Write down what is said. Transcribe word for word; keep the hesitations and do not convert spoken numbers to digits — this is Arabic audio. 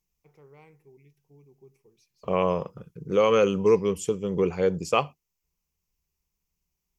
هاكر رانك وليد كود وكود فورسز. اه، اللي هو البروبلم سولفنج والحاجات دي، صح؟